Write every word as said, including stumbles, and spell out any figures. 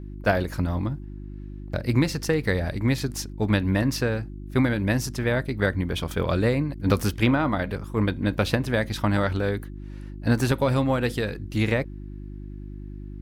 tijdelijk genomen. Uh, ik mis het zeker, ja. Ik mis het om met mensen, veel meer met mensen te werken. Ik werk nu best wel veel alleen. En dat is prima, maar de, gewoon met, met patiënten werken is gewoon heel erg leuk. En het is ook wel heel mooi dat je direct